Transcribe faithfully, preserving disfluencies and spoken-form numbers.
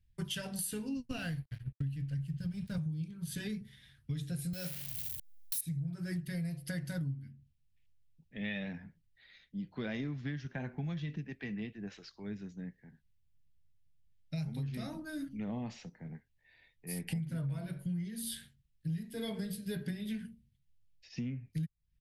roteado do celular, cara, porque aqui também tá ruim, não sei. Hoje tá sendo a segunda da internet tartaruga. É, e co- aí eu vejo, cara, como a gente é dependente dessas coisas, né, cara? Ah, Como a total, gente... né? Nossa, cara, é Quem complicado. trabalha com isso, literalmente depende, Sim,